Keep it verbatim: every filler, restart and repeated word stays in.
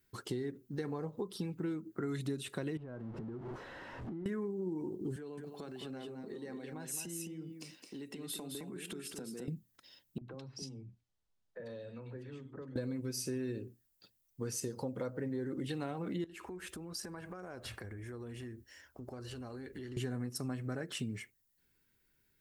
Porque demora um pouquinho para os dedos calejarem, entendeu? E o, o violão com corda de nylon, ele é mais macio, ele tem um som bem gostoso também. Então, assim, é, não vejo problema em você, você comprar primeiro o de nylon, e eles costumam ser mais baratos, cara. Os violões de, com corda de nylon, eles geralmente são mais baratinhos.